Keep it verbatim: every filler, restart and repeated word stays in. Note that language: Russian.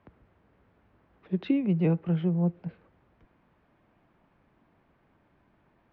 включи видео про животных